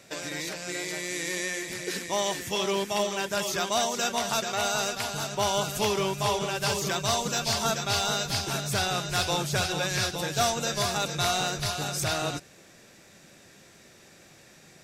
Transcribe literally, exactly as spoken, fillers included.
ماه فرو ماند از جمال محمد، ماه فرو ماند از جمال محمد، صبر نباشد به اعتدال محمد. صبر